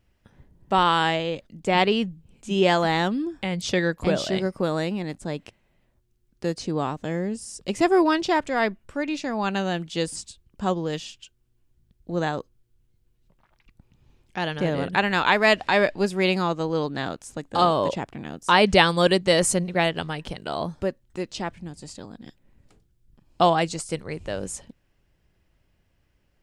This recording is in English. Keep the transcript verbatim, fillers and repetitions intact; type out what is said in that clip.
by Daddy D L M and Sugar Quilling. And Sugar Quilling, and it's like the two authors. Except for one chapter, I'm pretty sure one of them just published without. I don't know. I don't know. I read. I re- was reading all the little notes, like the, oh, the chapter notes. I downloaded this and read it on my Kindle, but the chapter notes are still in it. Oh, I just didn't read those.